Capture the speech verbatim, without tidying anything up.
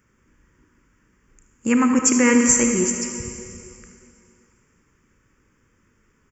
Я могу тебя, Алиса, есть.